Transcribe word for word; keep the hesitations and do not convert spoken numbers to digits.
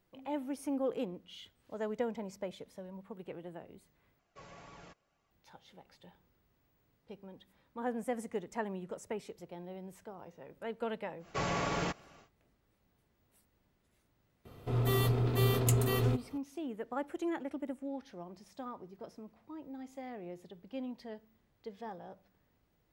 Every single inch, although we don't want any spaceships, so we'll probably get rid of those. Touch of extra pigment. My husband's ever so good at telling me you've got spaceships again, they're in the sky, so they've got to go. You can see that by putting that little bit of water on to start with, you've got some quite nice areas that are beginning to develop.